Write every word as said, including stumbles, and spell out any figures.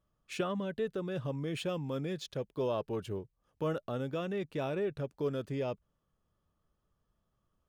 શા માટે તમે હંમેશાં મને જ ઠપકો આપો છો, પણ અનગાને ક્યારેય ઠપકો નથી આપ